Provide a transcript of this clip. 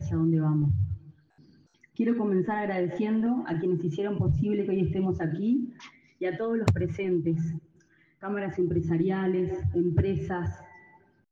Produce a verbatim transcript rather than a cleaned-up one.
hacia dónde vamos. Quiero comenzar agradeciendo a quienes hicieron posible que hoy estemos aquí y a todos los presentes, cámaras empresariales, empresas,